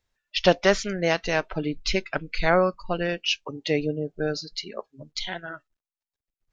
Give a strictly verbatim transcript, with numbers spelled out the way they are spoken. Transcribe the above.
Stattdessen lehrte er Politik am Carroll College und der University of Montana.